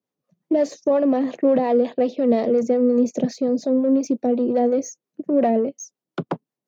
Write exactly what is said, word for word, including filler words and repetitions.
Las formas rurales regionales de administración son municipalidades rurales.